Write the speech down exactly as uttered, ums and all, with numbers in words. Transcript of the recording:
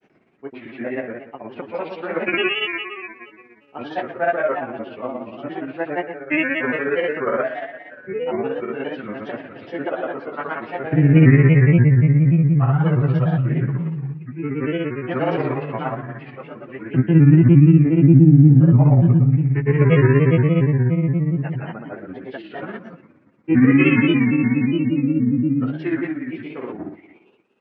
which is the